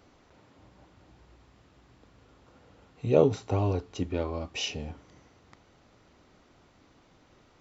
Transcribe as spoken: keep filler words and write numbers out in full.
я устал от тебя вообще